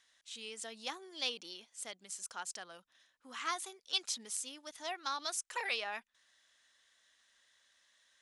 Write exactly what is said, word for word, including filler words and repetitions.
"She is a young lady," said Missus Costello, "who has an intimacy with her mamma's courier."